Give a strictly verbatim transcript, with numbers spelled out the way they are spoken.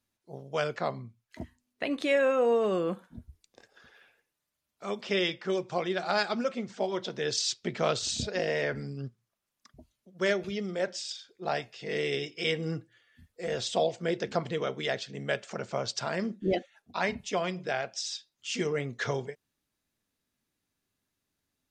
Welcome. Thank you. Okay, cool, Paulina. I, I'm looking forward to this because um, where we met, like uh, in uh, SolveMate, the company where we actually met for the first time, yeah. I joined that during COVID.